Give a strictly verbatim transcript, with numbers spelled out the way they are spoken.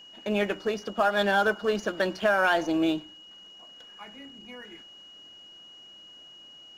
and your police department and other police have been terrorizing me. I didn't hear you.